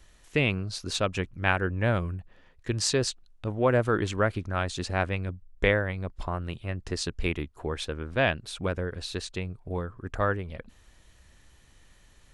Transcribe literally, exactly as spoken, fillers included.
Things, the subject matter known, consist of whatever is recognized as having a bearing upon the anticipated course of events, whether assisting or retarding it.